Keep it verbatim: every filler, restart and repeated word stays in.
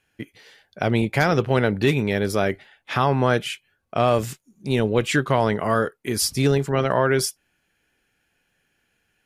I mean, kind of the point I'm digging at is like how much of, you know, what you're calling art is stealing from other artists.